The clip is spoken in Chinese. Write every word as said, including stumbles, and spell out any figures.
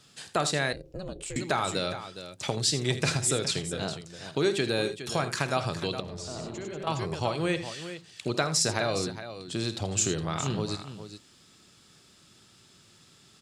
到现在那么巨大的同性恋大社群的，嗯、我就觉得突然看到很多东西，我觉得没有到很厚，因为我当时还有就是同学嘛，嗯、或者。